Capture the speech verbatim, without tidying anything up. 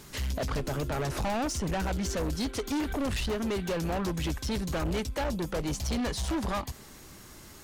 Préparé par la France et l'Arabie Saoudite, il confirme également l'objectif d'un État de Palestine souverain.